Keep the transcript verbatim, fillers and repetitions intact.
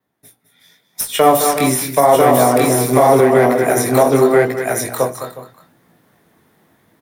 Ostrovsky's father died and his mother worked as a mother worked as a cook.